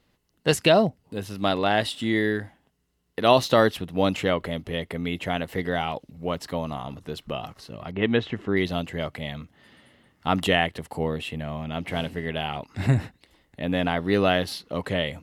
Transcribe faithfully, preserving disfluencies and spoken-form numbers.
Let's go. This is my last year. It all starts with one trail cam pick and me trying to figure out what's going on with this buck. So I get Mister Freeze on trail cam. I'm jacked, of course, you know, and I'm trying to figure it out. And then I realize, okay,